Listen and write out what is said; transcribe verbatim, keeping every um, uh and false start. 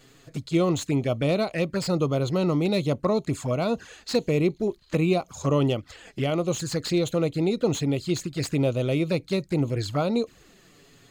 κατοικιών στην Καμπέρα έπεσαν τον περασμένο μήνα για πρώτη φορά σε περίπου τρία χρόνια. Η άνοδος της αξίας των ακινήτων συνεχίστηκε στην Αδελαΐδα και την Βρισβάνη.